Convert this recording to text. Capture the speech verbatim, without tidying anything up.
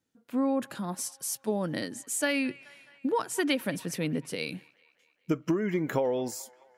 broadcast spawners. So what's the difference between the two? The brooding corals